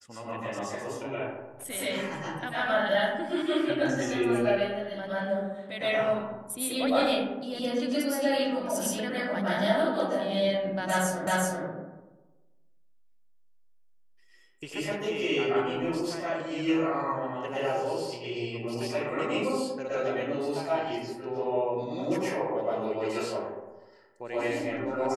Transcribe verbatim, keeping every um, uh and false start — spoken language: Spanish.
Sono una Sí, apagada. Entonces sí, no la venta del mando. Pero sí, sí, oye, ¿y a ti te gusta ir como siempre acompañado o también vas, vas solo? Fíjate que a mí me gusta ir am, de las dos. Eh, me gusta ir con amigos, pero también me gusta y disfruto mucho cuando voy yo solo. Por ejemplo,